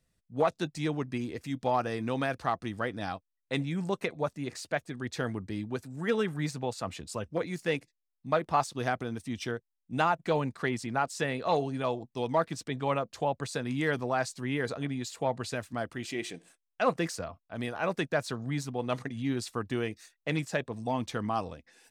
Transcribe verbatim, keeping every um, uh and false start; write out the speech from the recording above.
what the deal would be if you bought a Nomad property right now, and you look at what the expected return would be with really reasonable assumptions, like what you think might possibly happen in the future, not going crazy, not saying, oh, you know, the market's been going up twelve percent a year the last three years. I'm going to use twelve percent for my appreciation. I don't think so. I mean, I don't think that's a reasonable number to use for doing any type of long-term modeling.